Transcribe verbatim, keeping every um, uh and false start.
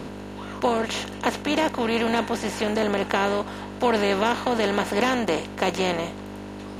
Porsche aspira a cubrir una posición del mercado por debajo del más grande, Cayenne.